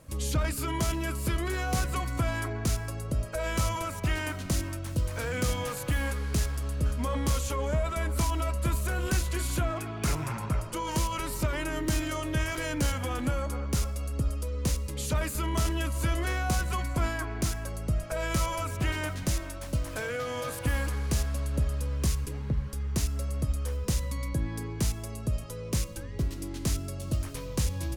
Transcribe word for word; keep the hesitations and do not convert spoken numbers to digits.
Scheiße, Mann, jetzt sind wir also Fame. Ey, oh, was geht? Ey, oh, was geht? Mama, schau her, dein Sohn hat es endlich geschafft. Du wurdest eine Millionärin über Nacht. Scheiße, Mann, jetzt sind wir also Fame. Ey, oh, was geht? Ey, oh, was geht?